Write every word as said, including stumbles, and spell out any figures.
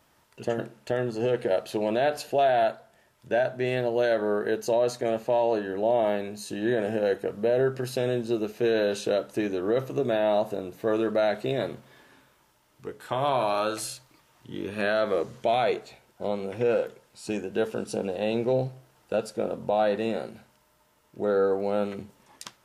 turn, turns the hook up. So when that's flat, that being a lever, it's always going to follow your line, so you're going to hook a better percentage of the fish up through the roof of the mouth and further back in, because you have a bite on the hook. See the difference in the angle? That's going to bite in, where when